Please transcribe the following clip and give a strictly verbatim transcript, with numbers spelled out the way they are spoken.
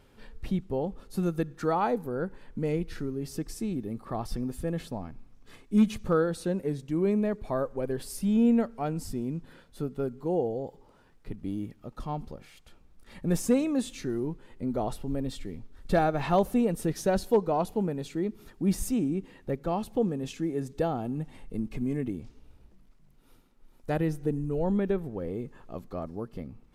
people so that the driver may truly succeed in crossing the finish line. Each person is doing their part, whether seen or unseen, so that the goal could be accomplished. And the same is true in gospel ministry. To have a healthy and successful gospel ministry, we see that gospel ministry is done in community. That is the normative way of God working.